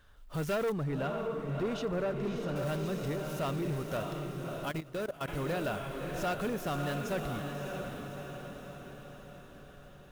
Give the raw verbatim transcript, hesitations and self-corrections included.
हजारो महिला देशभरातील संघांमध्ये सामील होतात आणि दर आठवड्याला साखळी सामन्यांसाठी